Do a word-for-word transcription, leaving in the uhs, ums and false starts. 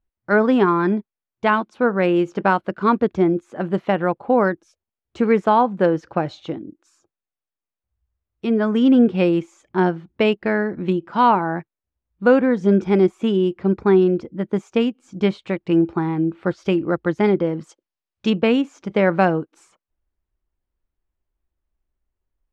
Early on, doubts were raised about the competence of the federal courts to resolve those questions. In the leading case of Baker v. Carr, voters in Tennessee complained that the state's districting plan for state representatives debased their votes.